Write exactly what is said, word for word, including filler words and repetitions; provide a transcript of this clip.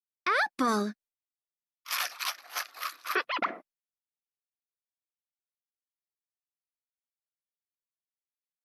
Apple.